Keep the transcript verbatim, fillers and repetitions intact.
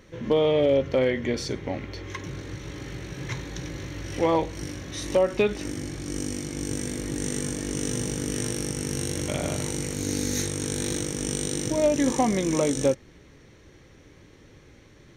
but I guess it won't. Well, started. Uh, why are you humming like that?